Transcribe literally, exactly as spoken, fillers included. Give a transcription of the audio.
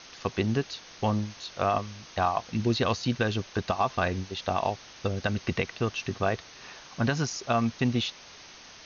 verbindet und ähm, ja, wo sie auch sieht, welcher Bedarf eigentlich da auch äh, damit gedeckt wird, ein Stück weit. Und das ist, ähm, finde ich,